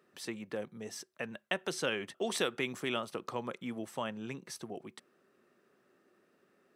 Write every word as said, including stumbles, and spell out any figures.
so you don't miss an episode. Also at being freelance dot com, you will find links to what we do.